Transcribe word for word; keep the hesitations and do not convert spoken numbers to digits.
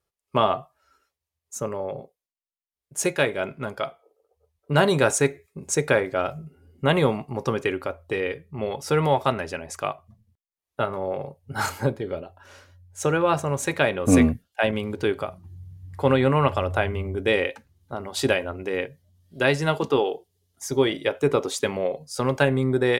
まあ、その、世界がなんか、何がせ、世界が何を求めてるかって、もうそれもわかんないじゃないですか。あの、なんていうかな。それはその世界のせ、うん、タイミングというか、この世の中のタイミングで、あの、次第なんで、大事なことをすごいやってたとしても、そのタイミングで